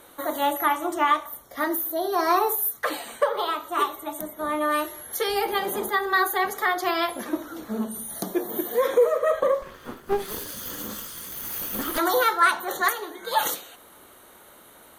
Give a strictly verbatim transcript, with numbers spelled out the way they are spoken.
Uncle Joe's Cars and Trucks. Come see us. We have tax specials going on. Two-year, twenty-six thousand mile service contract. And we have lots of fun.